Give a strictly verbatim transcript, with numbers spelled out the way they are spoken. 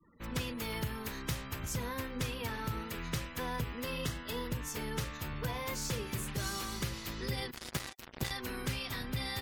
me new, turn me on, put me into where she's gone. Live memory I